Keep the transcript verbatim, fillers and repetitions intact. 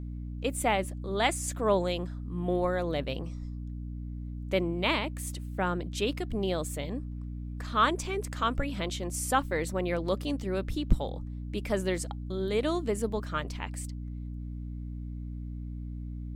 It says, less scrolling, more living. The next, from Jacob Nielsen, content comprehension suffers when you're looking through a peephole because there's little visible context.